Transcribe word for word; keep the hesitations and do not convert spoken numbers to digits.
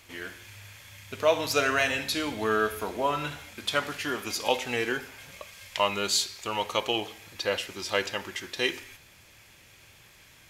here. The problems that I ran into were, for one, the temperature of this alternator on this thermocouple attached with this high temperature tape.